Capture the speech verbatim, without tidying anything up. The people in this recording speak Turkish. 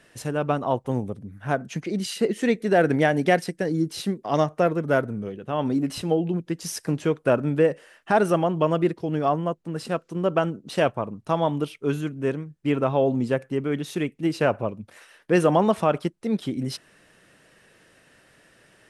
Mesela ben alttan alırdım. Her, çünkü ilişki, sürekli derdim yani gerçekten iletişim anahtardır derdim böyle, tamam mı? İletişim olduğu müddetçe sıkıntı yok derdim ve her zaman bana bir konuyu anlattığında şey yaptığında ben şey yapardım. Tamamdır, özür dilerim, bir daha olmayacak diye böyle sürekli şey yapardım. Ve zamanla fark ettim ki